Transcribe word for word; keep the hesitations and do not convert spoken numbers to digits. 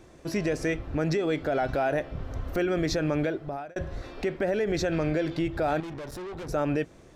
उसी जैसे मंजे वो एक कलाकार है। फिल्म मिशन मंगल भारत के पहले मिशन मंगल की कहानी दर्शकों के सामने